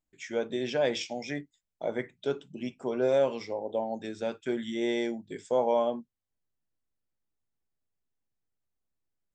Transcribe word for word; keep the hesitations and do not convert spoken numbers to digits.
tu as déjà échangé avec d'autres bricoleurs, genre dans des ateliers ou des forums?